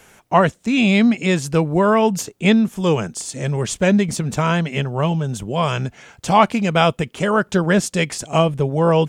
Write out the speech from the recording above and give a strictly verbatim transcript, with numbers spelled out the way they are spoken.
Our theme is the world's influence, and we're spending some time in Romans one talking about the characteristics of the world